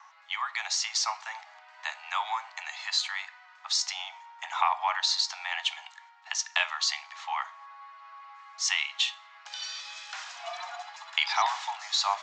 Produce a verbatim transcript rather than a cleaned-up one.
you are going to see something that no one in the history of steam and hot water system management has ever seen before. Sage. A powerful new software